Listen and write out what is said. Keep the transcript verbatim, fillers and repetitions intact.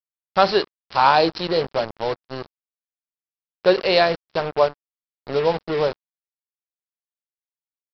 它是台积电转投资，跟 A I 相关，人工智慧。